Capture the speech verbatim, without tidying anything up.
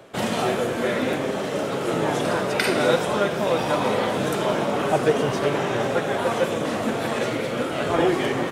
That's what I call a demo. A bit